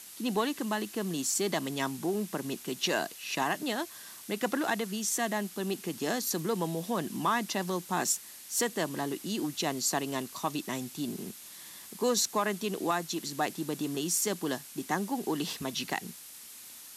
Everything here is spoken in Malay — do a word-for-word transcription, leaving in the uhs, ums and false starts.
kini boleh kembali ke Malaysia dan menyambung permit kerja. Syaratnya, mereka perlu ada visa dan permit kerja sebelum memohon My Travel Pass serta melalui ujian saringan covid sembilan belas. Kos kuarantin wajib sebaik tiba di Malaysia pula ditanggung oleh majikan.